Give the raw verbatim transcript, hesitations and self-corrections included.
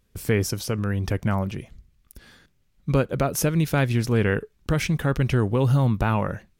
face of submarine technology. But about seventy-five years later, Prussian carpenter Wilhelm Bauer